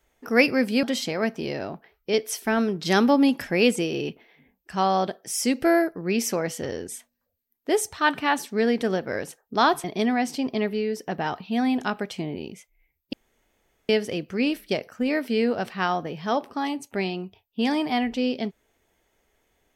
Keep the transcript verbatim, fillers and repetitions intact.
great review to share with you. It's from Jumble Me Crazy called Super Resources. This podcast really delivers lots of interesting interviews about healing opportunities. It gives a brief yet clear view of how they help clients bring healing energy and